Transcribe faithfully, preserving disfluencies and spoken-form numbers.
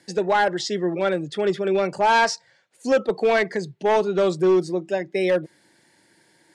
is the wide receiver one in the twenty twenty-one class. Flip a coin because both of those dudes look like they are